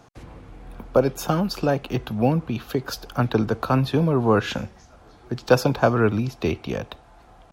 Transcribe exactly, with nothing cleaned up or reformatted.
But it sounds like it won't be fixed until the consumer version, which doesn't have a release date yet.